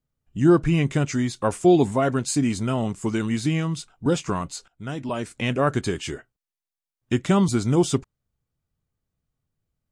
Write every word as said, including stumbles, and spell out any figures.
European countries are full of vibrant cities known for their museums, restaurants, nightlife, and architecture. It comes as no surprise